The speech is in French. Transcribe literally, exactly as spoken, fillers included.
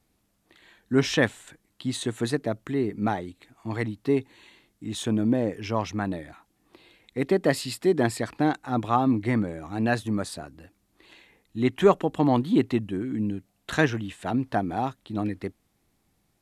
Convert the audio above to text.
Le chef, qui se faisait appeler Mike, en réalité, il se nommait George Manner, était assisté d'un certain Abraham Gamer, un as du Mossad. Les tueurs proprement dits étaient deux, une très jolie femme, Tamar, qui n'en était